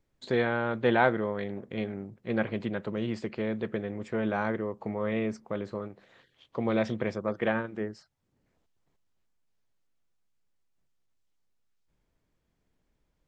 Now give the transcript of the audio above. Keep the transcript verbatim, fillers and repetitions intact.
sea del agro en, en, en Argentina. Tú me dijiste que dependen mucho del agro, cómo es, cuáles son como las empresas más grandes.